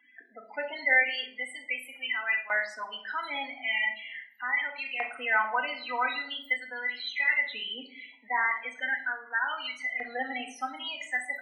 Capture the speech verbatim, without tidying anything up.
But quick and dirty, this is basically how I work. So we come in and I help you get clear on what is your unique visibility strategy that is going to allow you to eliminate so many excessive